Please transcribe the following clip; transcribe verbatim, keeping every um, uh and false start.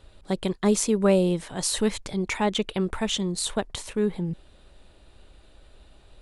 Like an icy wave, a swift and tragic impression swept through him.